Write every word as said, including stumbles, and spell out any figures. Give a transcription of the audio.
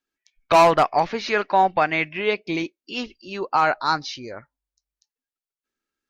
Call the official company directly if you are unsure.